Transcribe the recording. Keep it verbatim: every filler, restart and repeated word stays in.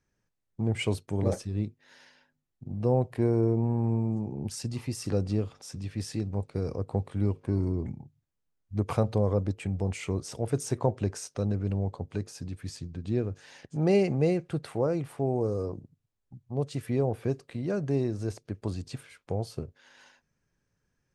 Même chose pour la Ouais. série. Donc, euh, c'est difficile à dire, c'est difficile donc euh, à conclure que le printemps arabe est une bonne chose. En fait, c'est complexe, c'est un événement complexe, c'est difficile de dire. Mais, mais toutefois, il faut euh, notifier en fait qu'il y a des aspects positifs, je pense.